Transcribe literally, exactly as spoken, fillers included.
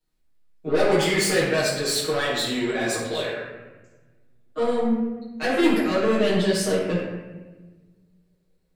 What would you say best describes you as a player? Um, I think other than just like the